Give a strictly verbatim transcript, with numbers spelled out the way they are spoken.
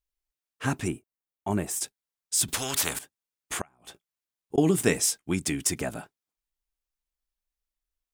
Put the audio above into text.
Happy, honest, supportive, proud. All of this we do together.